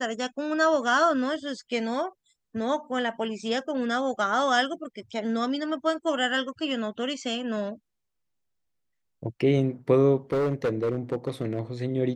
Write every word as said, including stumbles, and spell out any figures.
estar ya con un abogado, ¿no? Eso es que no, no, con la policía, con un abogado o algo, porque que no, a mí no me pueden cobrar algo que yo no autoricé, no. Ok, en- puedo, puedo entender un poco su enojo, señorita.